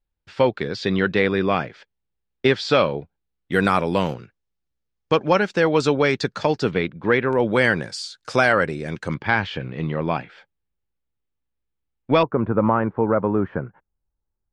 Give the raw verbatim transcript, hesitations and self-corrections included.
focus in your daily life? If so, you're not alone. But what if there was a way to cultivate greater awareness, clarity, and compassion in your life? Welcome to the Mindful Revolution.